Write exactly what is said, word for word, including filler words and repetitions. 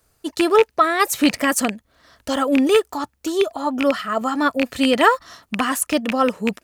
यी केवल पाँच फिटका छन् तर उनले कति अग्लो हावामा उफ्रिएर बास्केटबल हुप